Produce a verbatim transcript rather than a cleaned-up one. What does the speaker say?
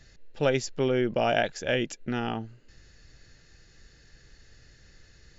place blue by x eight now.